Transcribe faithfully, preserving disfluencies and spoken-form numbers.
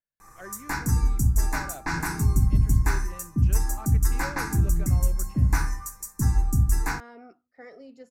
Are you, let me pull that up, are you interested in just Ocotillo, or are you looking all over Chandler? Um, currently just